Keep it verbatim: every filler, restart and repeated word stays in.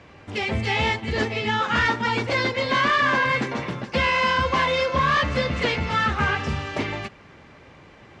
Can't stand to look in your eyes while you're telling me lies. Girl, why do you want to take my heart?